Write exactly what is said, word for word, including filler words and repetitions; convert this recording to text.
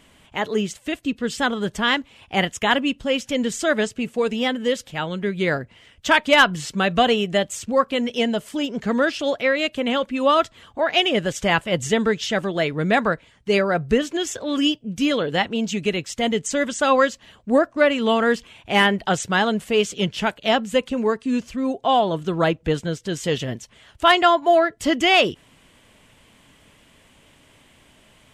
at least fifty percent of the time, and it's got to be placed into service before the end of this calendar year. Chuck Yebbs, my buddy that's working in the fleet and commercial area, can help you out, or any of the staff at Zimbrick Chevrolet. Remember, they are a business elite dealer. That means you get extended service hours, work-ready loaners, and a smiling face in Chuck Yebbs that can work you through all of the right business decisions. Find out more today.